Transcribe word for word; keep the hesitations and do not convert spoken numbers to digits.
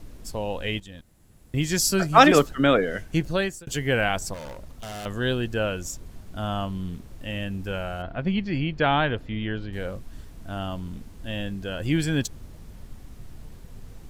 asshole agent. He just I he, thought he just, looked familiar. He plays such a good asshole, uh, really does. Um, and uh, I think he did, he died a few years ago. Um, and uh, he was in the